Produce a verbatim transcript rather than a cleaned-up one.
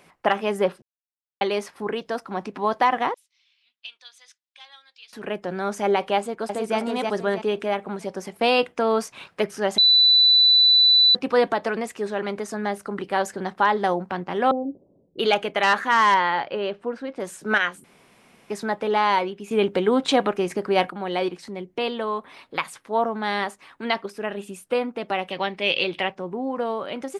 trajes de furritos como tipo botargas. Entonces, cada uno tiene su reto, ¿no? O sea, la que hace cosplays de anime, pues bueno, tiene que dar como ciertos efectos, texturas, tipo de patrones que usualmente son más complicados que una falda o un pantalón. Y la que trabaja eh, fursuit es más, que es una tela difícil del peluche porque tienes que cuidar como la dirección del pelo, las formas, una costura resistente para que aguante el trato duro. Entonces,